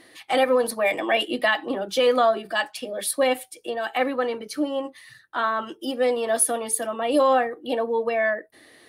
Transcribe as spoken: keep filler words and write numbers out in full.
and everyone's wearing them, right? You got, you know, J-Lo, you've got Taylor Swift, you know, everyone in between. Um, even, you know, Sonia Sotomayor, you know, will wear